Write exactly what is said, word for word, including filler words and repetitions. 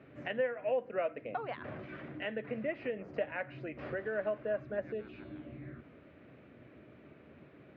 And they're all throughout the game. Oh, yeah. And the conditions to actually trigger a help desk message